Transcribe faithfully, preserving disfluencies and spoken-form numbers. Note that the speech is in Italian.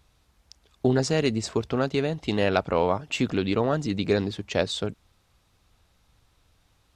Una serie di sfortunati eventi ne è la prova, ciclo di romanzi di grande successo.